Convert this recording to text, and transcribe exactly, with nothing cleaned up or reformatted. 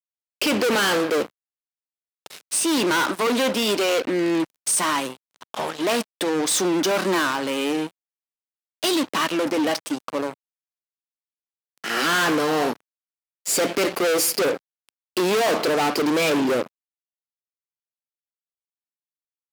Che domande? Sì, ma voglio dire, mh, sai, ho letto su un giornale e le parlo dell'articolo. Ah, no, se è per questo, io ho trovato di meglio.